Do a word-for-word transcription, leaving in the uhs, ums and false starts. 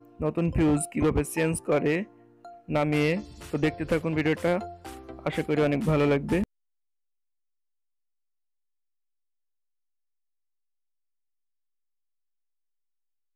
নতুন ফিউজ কিভাবে চেঞ্জ করে নামিয়ে। তো দেখতে থাকুন ভিডিওটা, আশা করি অনেক ভালো লাগবে।